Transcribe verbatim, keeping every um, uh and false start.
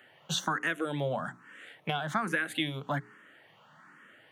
forevermore. Now, if I was to ask you, like,